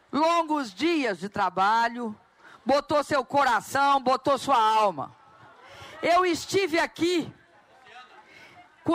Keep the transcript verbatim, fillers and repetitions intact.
longos dias de trabalho, botou seu coração, botou sua alma. Eu estive aqui